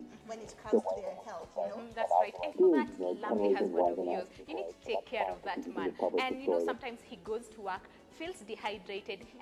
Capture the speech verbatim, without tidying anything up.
when it comes to their health, you know? Mm, that's right. And for that lovely husband of yours, you need to take care of that man. And, you know, sometimes he goes to work, feels dehydrated,